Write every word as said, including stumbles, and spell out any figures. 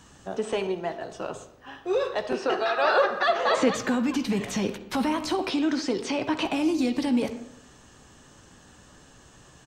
Ja. Det sagde min mand altså også. At du så godt ud. Sæt skub i dit vægttab. For hver to kilo, du selv taber, kan alle hjælpe dig med